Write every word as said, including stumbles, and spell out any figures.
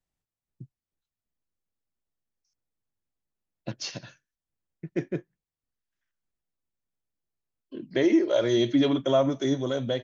अच्छा। नहीं, अरे एपीजे अब्दुल कलाम ने तो यही बोला है, मैं